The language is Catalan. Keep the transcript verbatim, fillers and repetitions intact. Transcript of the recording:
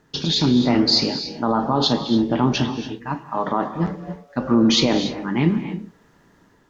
transcendència, de la qual s'adjuntarà un certificat al rotlle que pronunciem, manem,